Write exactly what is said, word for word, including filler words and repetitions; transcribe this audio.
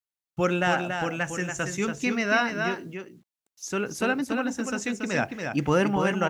por la, por la, por la, por sensación, la sensación que me da, que me da yo, yo, Sol, solamente por la sensación, sensación que me da, que me da. Y poder y moverlo, moverlo